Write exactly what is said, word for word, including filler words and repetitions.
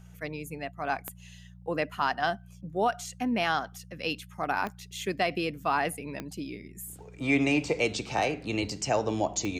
friend using their products or their partner, what amount of each product should they be advising them to use? You need to educate. You need to tell them what to